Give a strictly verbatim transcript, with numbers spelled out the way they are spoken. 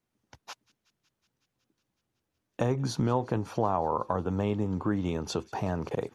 Eggs, milk and flour are the main ingredients of pancake.